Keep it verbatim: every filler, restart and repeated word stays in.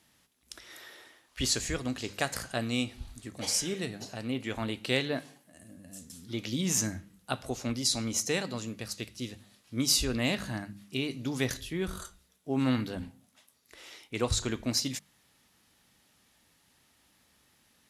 Puis ce furent donc les quatre années du Concile, années durant lesquelles l'Église approfondit son mystère dans une perspective missionnaire et d'ouverture au monde. Et lorsque le Concile